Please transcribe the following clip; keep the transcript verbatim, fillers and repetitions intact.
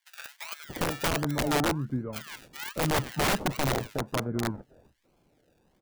Can't find them, I wouldn't do that. And the microphone also what it is.